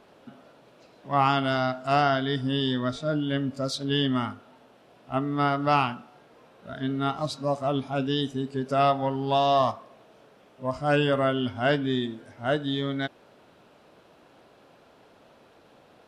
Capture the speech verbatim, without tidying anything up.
وعلى آله وسلم تسليما. أما بعد، فإن أصدق الحديث كتاب الله، وخير الهدي هدي